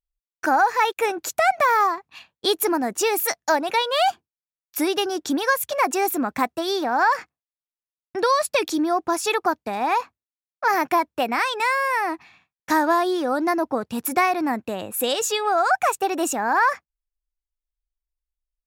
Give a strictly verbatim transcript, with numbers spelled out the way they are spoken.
後輩くん来たんだ。いつものジュースお願いね。ついでに君が好きなジュースも買っていいよ。どうして君をパシるかって？分かってないな。可愛い女の子を手伝えるなんて青春を謳歌してるでしょ。